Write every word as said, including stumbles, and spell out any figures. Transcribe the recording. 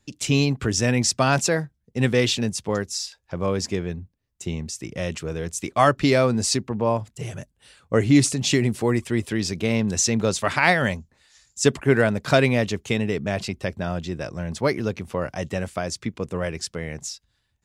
eighteen presenting sponsor. Innovation in sports have always given teams the edge, whether it's the R P O in the Super Bowl, damn it, or Houston shooting forty-three threes a game. The same goes for hiring. ZipRecruiter on the cutting edge of candidate matching technology that learns what you're looking for, identifies people with the right experience,